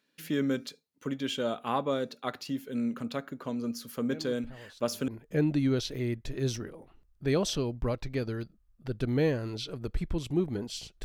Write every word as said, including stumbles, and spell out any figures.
viel mit politischer Arbeit aktiv in Kontakt gekommen sind, zu vermitteln, was für and the U S aid to Israel. They also brought together the demands of the people's movements